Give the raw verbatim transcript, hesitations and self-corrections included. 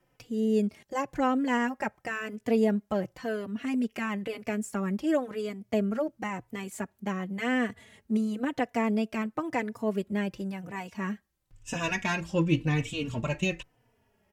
ทีนและพร้อมแล้วกับการเตรียมเปิดเทอมให้มีการเรียนการสอนที่โรงเรียนเต็มรูปแบบในสัปดาห์หน้ามีมาตรการในการป้องกันโควิด สิบเก้า อย่างไรคะสถานการณ์โควิด สิบเก้า ของประเทศ